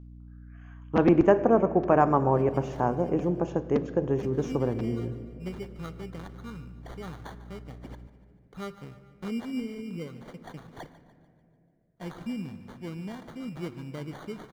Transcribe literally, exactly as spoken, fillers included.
L'habilitat per a recuperar memòria passada és un passatemps que ens ajuda a sobreviure. Visit Parker dot com slash Parker, engineering your success. As humans, we're naturally driven by the search